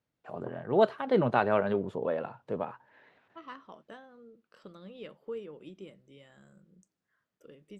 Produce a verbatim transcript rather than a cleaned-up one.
条的人，如果他这种大条人就无所谓了，对吧？他还好，但可能也会有一点点，对，毕